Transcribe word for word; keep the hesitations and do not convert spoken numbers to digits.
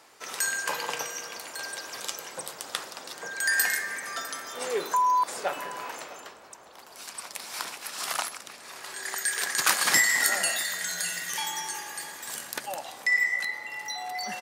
You sucker.